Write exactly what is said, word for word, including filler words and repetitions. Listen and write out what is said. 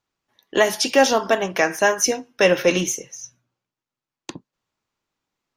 Las chicas rompen en cansancio, pero felices.